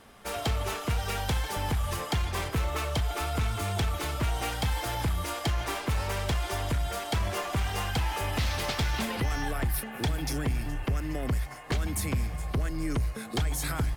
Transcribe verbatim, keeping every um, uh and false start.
One life, one dream, one moment, one team, one you, lights high,